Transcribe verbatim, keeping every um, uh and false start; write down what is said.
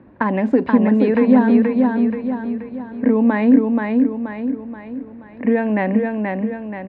อ่านหนังสือพิมพ์วันนี้หรือยังรู้ไหมรู้ไหมรู้ไหมรู้ไหมเรื่องนั้นเรื่องนั้นเรื่องนั้น